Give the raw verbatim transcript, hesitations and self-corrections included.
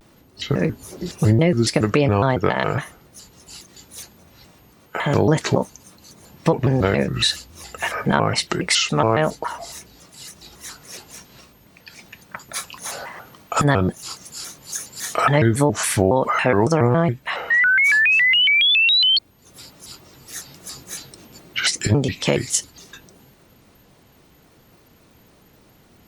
So, it's, it's, I know there's going to be a nightmare. A little button nose. A nice big smile. And then an oval for her other eye. Just indicate